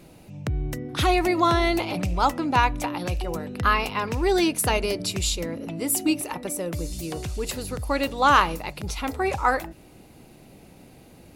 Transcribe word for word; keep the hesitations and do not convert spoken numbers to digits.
Hi everyone, and welcome back to I Like Your Work. I am really excited to share this week's episode with you, which was recorded live at Contemporary Art